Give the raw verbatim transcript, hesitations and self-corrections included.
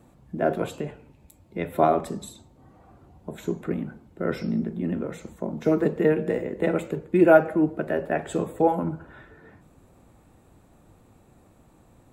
That was the effulgence of Supreme Person in the universal form. So that there, there, there was the Virat Rupa, that actual form,